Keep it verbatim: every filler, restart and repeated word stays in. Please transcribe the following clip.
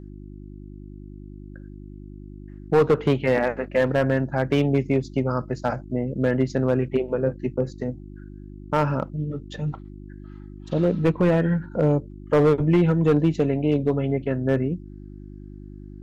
वो तो ठीक है यार, कैमरामैन था, टीम भी थी उसकी वहां पे साथ में, मेडिसिन वाली टीम अलग थी फर्स्ट टाइम। हाँ हाँ। अच्छा। चलो देखो यार, प्रोबेबली हम जल्दी चलेंगे, एक दो महीने के अंदर ही।